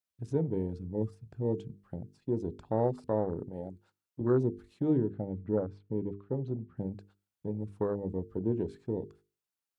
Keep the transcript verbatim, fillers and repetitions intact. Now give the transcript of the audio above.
Kazembe is a most intelligent prince. He is a tall, stalwart man who wears a peculiar kind of dress made of crimson print in the form of a prodigious kilt.